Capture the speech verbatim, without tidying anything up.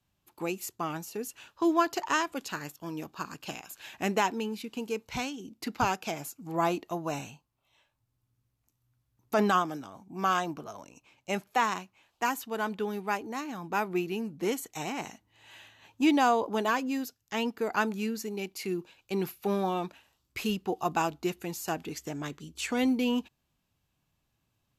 great sponsors who want to advertise on your podcast. And that means you can get paid to podcast right away. Phenomenal, mind-blowing. In fact, that's what I'm doing right now by reading this ad. You know, when I use Anchor, I'm using it to inform people about different subjects that might be trending.